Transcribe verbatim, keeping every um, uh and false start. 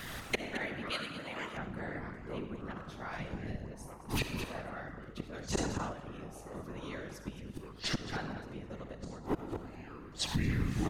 in the very beginning when they were younger, they would not try this. There are particular technologies over the years we've tried them to be a little bit more.